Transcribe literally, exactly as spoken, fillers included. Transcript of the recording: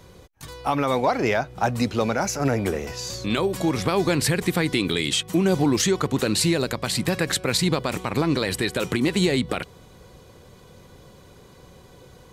Amb l'avantguàrdia et diplomaràs en anglès. Nou curs Vaughan Certified English, una evolució que potencia la capacitat expressiva per parlar anglès des del primer dia i per